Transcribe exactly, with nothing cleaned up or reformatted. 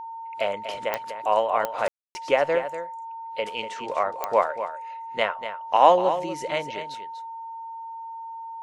and connect all our pipes together and into our quarry. Now, all of these engines